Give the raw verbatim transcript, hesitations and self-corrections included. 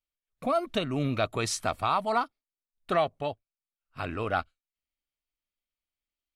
Quanto è lunga questa favola? Troppo. Allora